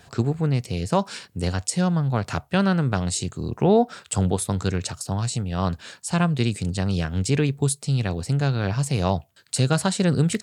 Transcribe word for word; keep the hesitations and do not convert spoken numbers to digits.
그 부분에 대해서 내가 체험한 걸 답변하는 방식으로 정보성 글을 작성하시면 사람들이 굉장히 양질의 포스팅이라고 생각을 하세요. 제가 사실은 음식